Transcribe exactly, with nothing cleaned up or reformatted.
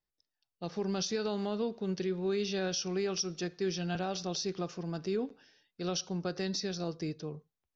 La formació del mòdul contribuïx a assolir els objectius generals del cicle formatiu i les competències del títol.